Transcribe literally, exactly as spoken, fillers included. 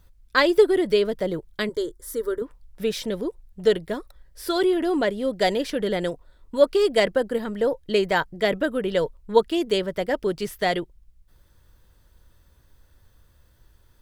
ఐదుగురు దేవతలు అంటే శివుడు, విష్ణువు, దుర్గ, సూర్యుడు మరియు గణేశుడులను ఒకే గర్భగృహంలో లేదా గర్భగుడిలో ఒకే దేవతగా పూజిస్తారు.